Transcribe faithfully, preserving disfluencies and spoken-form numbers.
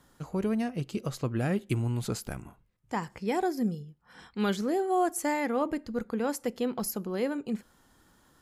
захворювання, які ослабляють імунну систему. Так, я розумію. Можливо, це робить туберкульоз таким особливим інфекцією.